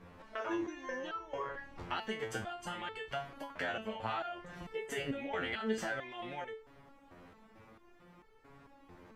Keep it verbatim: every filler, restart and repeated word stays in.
I think it's about time I get the fuck out of Ohio. It's eight in the morning, I'm just having my morning.